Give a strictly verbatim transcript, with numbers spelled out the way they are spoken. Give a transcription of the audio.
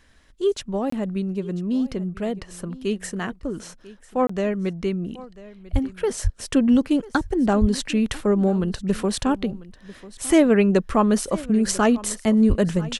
Each boy had been given meat and bread, some cakes and apples for their midday meal. And Chris stood looking up and down the street for a moment before starting, savoring the promise of new sights and new adventures.